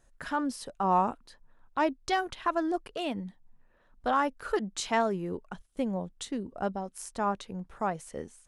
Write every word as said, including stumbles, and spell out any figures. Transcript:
comes to art, I don't have a look in, but I could tell you a thing or two about starting prices.